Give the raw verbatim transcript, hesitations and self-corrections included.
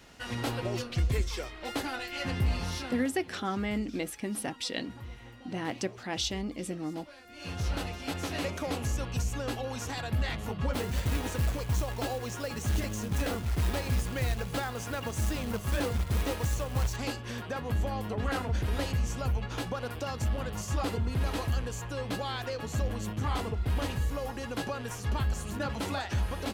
Motion picture. There is a common misconception that depression is a normal. They call him Silky Slim, always had a knack for women. He was a quick talker, always laid his kicks and did him. Ladies, man, the balance never seemed to fit him. There was so much hate that revolved around him. Ladies love him, but the thugs wanted to slug him. He never understood why there was always a problem. Money flowed in abundance, his pockets was never flat. But the